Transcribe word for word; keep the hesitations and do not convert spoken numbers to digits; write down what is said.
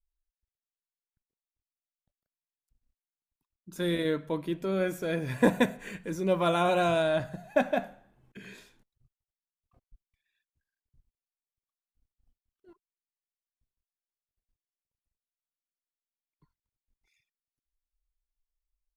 Sí, poquito es, es, es una palabra.